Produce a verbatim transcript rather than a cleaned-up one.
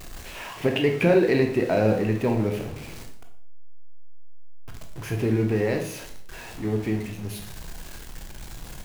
En fait, l'école, elle était, euh, elle était anglophone. Donc c'était l'E B S, European Business